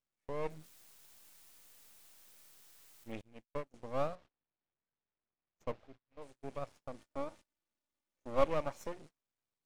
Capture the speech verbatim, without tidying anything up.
Mais je n'ai pas de bras. Ça coûte neuf dollars cinquante. Tu vas où à Marseille?